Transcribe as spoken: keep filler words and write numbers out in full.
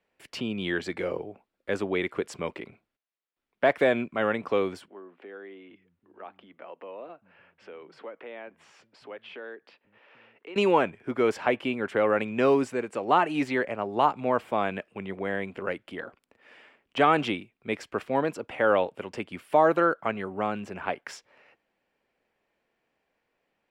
fifteen years ago as a way to quit smoking. Back then, my running clothes were very Rocky Balboa, so sweatpants, sweatshirt. Anyone who goes hiking or trail running knows that it's a lot easier and a lot more fun when you're wearing the right gear. Janji makes performance apparel that'll take you farther on your runs and hikes.